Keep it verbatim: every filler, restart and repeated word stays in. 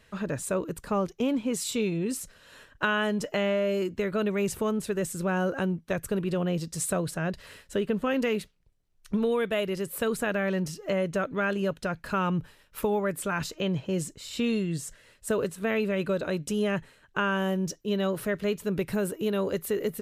So it's called In His Shoes. And uh, they're going to raise funds for this as well. And that's going to be donated to SOSAD. So you can find out more about it at sosadireland.rallyup.com forward slash in his shoes. So it's very, very good idea. And, you know, fair play to them, because, you know, it's a, it's